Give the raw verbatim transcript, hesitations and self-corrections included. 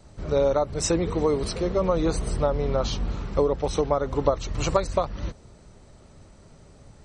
radny Sejmiku Wojewódzkiego, no jest z nami nasz europoseł Marek Gróbarczyk. Proszę Państwa,